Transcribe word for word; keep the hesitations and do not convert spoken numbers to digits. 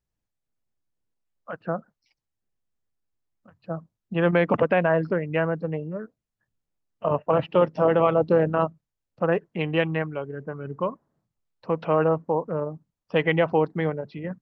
अच्छा। अच्छा। जिन्हें मेरे को पता है नाइल तो इंडिया में तो नहीं है। फर्स्ट और थर्ड वाला तो है ना, थोड़ा इंडियन नेम लग रहा था मेरे को। तो थर्ड और सेकंड या फोर्थ में ही होना चाहिए।